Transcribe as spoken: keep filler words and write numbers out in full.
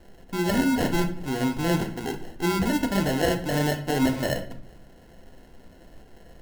لن تدرس